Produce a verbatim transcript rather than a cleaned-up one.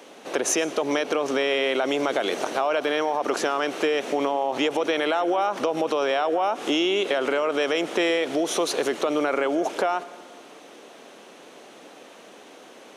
trescientos metros de la misma caleta. Ahora tenemos aproximadamente unos diez botes en el agua, dos motos de agua y alrededor de veinte buzos efectuando una rebusca.